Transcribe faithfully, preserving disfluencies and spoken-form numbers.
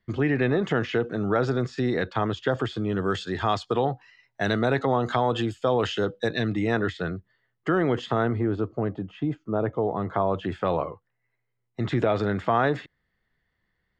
completed an internship and residency at Thomas Jefferson University Hospital and a medical oncology fellowship at M D Anderson, during which time he was appointed Chief Medical Oncology Fellow. In two thousand five,